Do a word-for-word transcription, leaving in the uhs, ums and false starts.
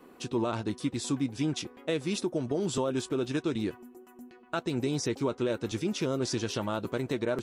titular da equipe sub vinte, é visto com bons olhos pela diretoria. A tendência é que o atleta de vinte anos seja chamado para integrar o